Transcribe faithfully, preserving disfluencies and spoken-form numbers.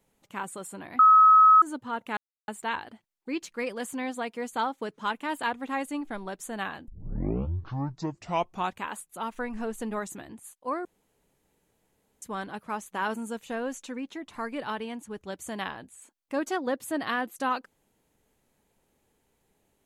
Podcast listener. This is a podcast ad. Reach great listeners like yourself with podcast advertising from Libsyn Ads. Hundreds of top podcasts offering host endorsements, or one across thousands of shows to reach your target audience with Libsyn Ads. Go to libsyn ads dot com